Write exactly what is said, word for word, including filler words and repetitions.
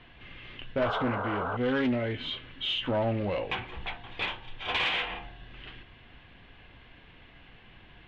That's going to be a very nice, strong weld.